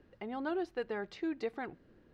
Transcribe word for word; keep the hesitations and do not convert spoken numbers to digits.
And you'll notice that there are two different